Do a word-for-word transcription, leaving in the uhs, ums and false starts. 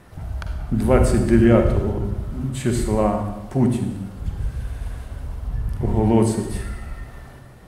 двадцять дев'ятого числа Путін оголосить